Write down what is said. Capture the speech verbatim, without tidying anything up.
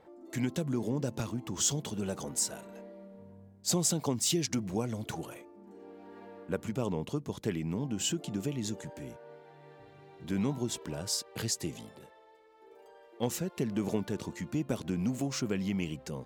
qu'une table ronde apparut au centre de la grande salle. cent cinquante sièges de bois l'entouraient. La plupart d'entre eux portaient les noms de ceux qui devaient les occuper. De nombreuses places restaient vides. En fait, elles devront être occupées par de nouveaux chevaliers méritants,